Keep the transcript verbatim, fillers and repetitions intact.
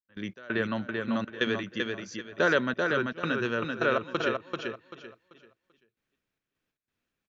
L'Italia non, non deve ritirare, l'Italia, ma l'Italia deve alzare la voce